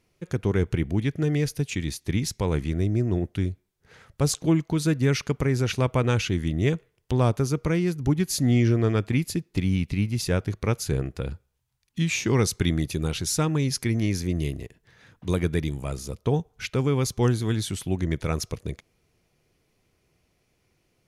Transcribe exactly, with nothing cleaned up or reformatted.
которое прибудет на место через три с половиной минуты. Поскольку задержка произошла по нашей вине, плата за проезд будет снижена на тридцать три и три десятых процента. Еще раз примите наши самые искренние извинения. Благодарим вас за то, что вы воспользовались услугами транспортной компании.